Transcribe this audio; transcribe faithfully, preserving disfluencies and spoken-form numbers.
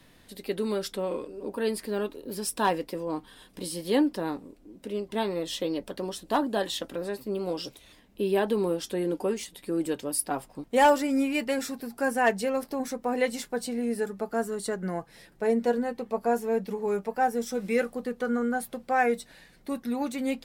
Все-таки думаю, что украинский народ заставит его президента принять правильное решение, потому что так дальше продолжаться не может. И я думаю, что Янукович все-таки уйдет в отставку. Я уже не ведаю, что тут сказать. Дело в том, что поглядишь по телевизору, показывают одно, по интернету показывают другое, показывают, что беркути там наступают, тут люди не